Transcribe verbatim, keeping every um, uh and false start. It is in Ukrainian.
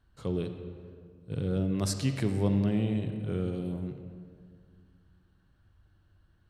Наскільки вони